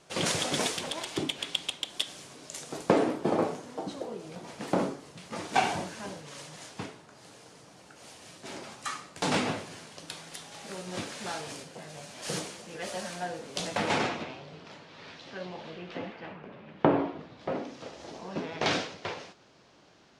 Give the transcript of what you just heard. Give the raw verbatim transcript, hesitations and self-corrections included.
thì bé sẽ thành lời thì bé sẽ thơ một đi tới chồng ôi nè